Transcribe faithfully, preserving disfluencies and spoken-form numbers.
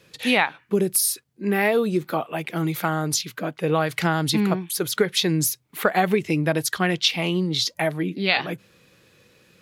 Yeah. But it's now you've got like OnlyFans, you've got the live cams, you've mm. got subscriptions for everything, that it's kind of changed every, yeah. like